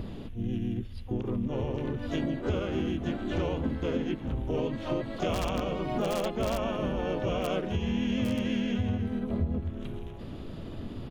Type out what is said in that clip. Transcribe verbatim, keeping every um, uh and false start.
І скурносенькой девчонкой он шутя заговорил.